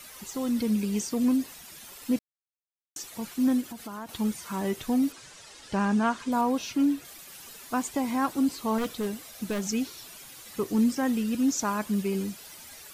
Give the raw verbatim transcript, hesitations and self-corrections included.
so in den Lesungen mit offenen Erwartungshaltung danach lauschen, was der Herr uns heute über sich für unser Leben sagen will.